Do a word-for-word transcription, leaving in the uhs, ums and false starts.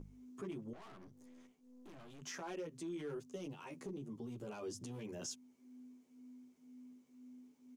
pretty warm. You know, you try to do your thing. I couldn't even believe that I was doing this.